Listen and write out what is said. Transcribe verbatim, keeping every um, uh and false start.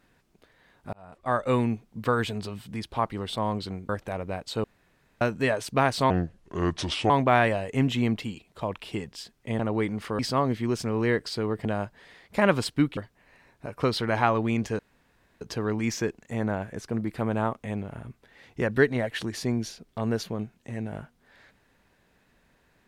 uh, our own versions of these popular songs and birthed out of that. So, uh, yeah, it's by a song. Uh, it's a song by uh, M G M T called "Kids," and I'm waiting for a song if you listen to the lyrics. So we're kind of kind of a spooky, uh, closer to Halloween to to release it, and uh, it's going to be coming out. And um, yeah, Brittany actually sings on this one, and uh,